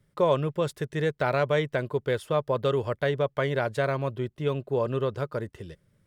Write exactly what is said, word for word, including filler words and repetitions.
ଙ୍କ ଅନୁପସ୍ଥିତିରେ ତାରାବାଇ ତାଙ୍କୁ ପେଶୱା ପଦରୁ ହଟାଇବା ପାଇଁ ରାଜାରାମ ଦ୍ୱିତୀୟଙ୍କୁ ଅନୁରୋଧ କରିଥିଲେ ।